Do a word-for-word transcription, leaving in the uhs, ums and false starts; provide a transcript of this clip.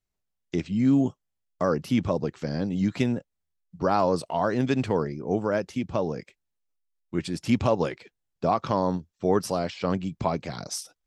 if you are a TeePublic fan, you can browse our inventory over at TeePublic, which is teepublic.com forward slash Sean Geek Podcast.